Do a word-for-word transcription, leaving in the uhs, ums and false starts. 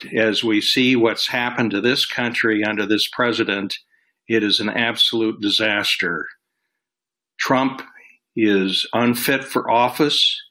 as we see what's happened to this country under this president, it is an absolute disaster. Trump is unfit for office.